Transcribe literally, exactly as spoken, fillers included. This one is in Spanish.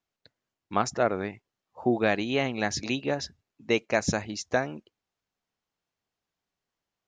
Más tarde, jugaría en las ligas de Kazajistán y Uzbekistán.